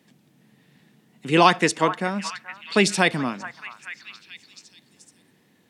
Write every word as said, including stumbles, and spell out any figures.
If you like this podcast, please take a moment